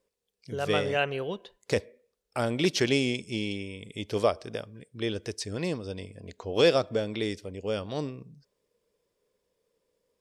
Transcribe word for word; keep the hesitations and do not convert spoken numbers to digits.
למה? ו... בגלל המהירות? כן. האנגלית שלי היא, היא טובה, אתה יודע, בלי לתת ציונים, אז אני, אני קורא רק באנגלית, ואני רואה המון